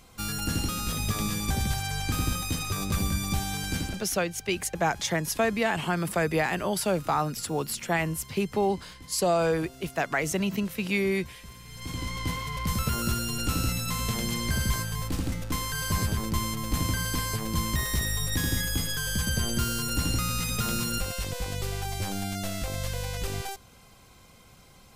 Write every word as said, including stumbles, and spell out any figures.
Episode speaks about transphobia and homophobia and also violence towards trans people. So if that raised anything for you,